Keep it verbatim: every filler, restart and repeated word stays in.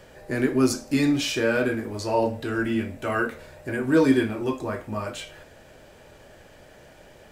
And it was in shed, and it was all dirty and dark, and it really didn't look like much.